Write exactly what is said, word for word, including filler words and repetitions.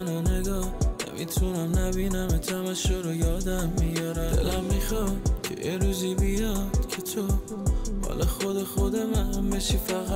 نگاه نمیتونم نبینم تماشا رو یادم میاره. دلم میخواد که یه روزی بیاد که تو مال خود خود من بشی فقط